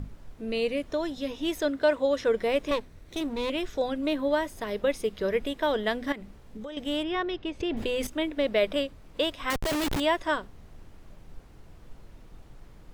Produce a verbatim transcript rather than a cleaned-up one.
मेरे तो यही सुनकर होश उड़ गए थे कि मेरे फोन में हुआ साइबर सिक्योरिटी का उल्लंघन बुल्गारिया में किसी बेसमेंट में बैठे एक हैकर ने किया था।